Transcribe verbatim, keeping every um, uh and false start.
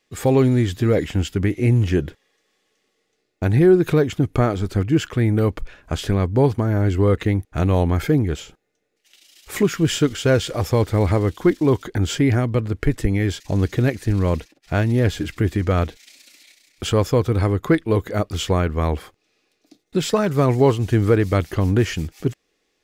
following these directions to be injured. And here are the collection of parts that I've just cleaned up. I still have both my eyes working and all my fingers. Flush with success, I thought I'll have a quick look and see how bad the pitting is on the connecting rod, and yes, it's pretty bad. So I thought I'd have a quick look at the slide valve. The slide valve wasn't in very bad condition, but